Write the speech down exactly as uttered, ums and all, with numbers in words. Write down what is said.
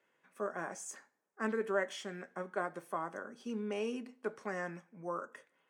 for us under the direction of God the Father. He made the plan work.